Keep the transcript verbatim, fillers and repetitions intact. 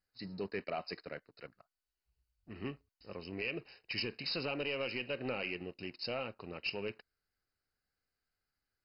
do tej práce, ktorá je potrebná. Mhm, rozumiem. Čiže ty sa zameriavaš jednak na jednotlivca, ako na človeka,